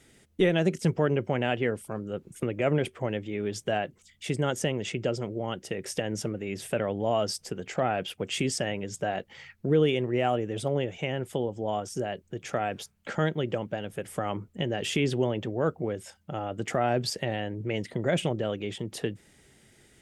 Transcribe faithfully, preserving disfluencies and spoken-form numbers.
Yeah, and I think it's important to point out here from the from the governor's point of view is that she's not saying that she doesn't want to extend some of these federal laws to the tribes. What she's saying is that really, in reality, there's only a handful of laws that the tribes currently don't benefit from, and that she's willing to work with uh, the tribes and Maine's congressional delegation to